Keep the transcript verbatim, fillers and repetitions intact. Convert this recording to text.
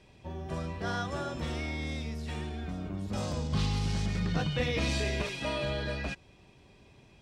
Now I miss you so, but baby.